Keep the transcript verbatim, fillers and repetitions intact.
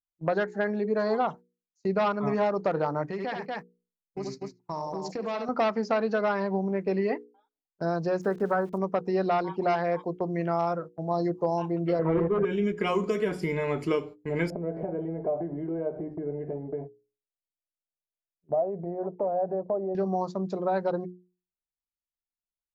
Budget friendly भी रहेगा, सीधा आनंद हाँ। विहार उतर जाना, ठीक है, ठीक है। उस, उस हाँ उसके बाद में काफी सारी जगह हैं घूमने के लिए, अ, जैसे कि भाई तुम्हें पता ही है, लाल किला है, Qutub Minar, Humayun tomb, India gate. तो दिल्ली में क्राउड का क्या सीन है? मतलब मैंने सुन रखा है दिल्ली में काफी भीड़ हो जाती है सीजन के टाइम पे। भाई भीड़ तो है, देखो ये जो मौसम चल रहा है गर्मी